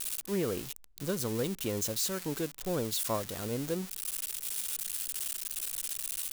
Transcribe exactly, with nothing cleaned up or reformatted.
Really, those Olympians have certain good points far down in them.